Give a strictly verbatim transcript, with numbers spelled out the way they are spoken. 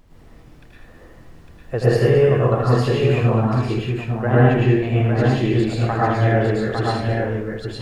As the sale of constitutional and institutional gratitude became restitutes primarily versus